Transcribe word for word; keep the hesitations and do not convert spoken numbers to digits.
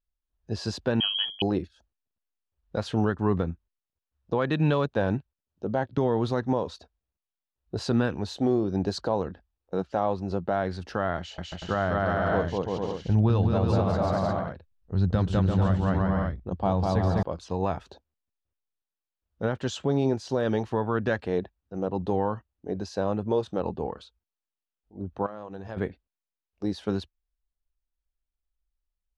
is suspended belief. That's from Rick Rubin. Though I didn't know it then, the back door was like most. The cement was smooth and discolored by the thousands of bags of trash, dragged, pushed, pushed, and willed that was outside. There was a dump dump right, right, right, and a pile of cigarette butts to the left. And after swinging and slamming for over a decade, the metal door made the sound of most metal doors. It was brown and heavy, at least for this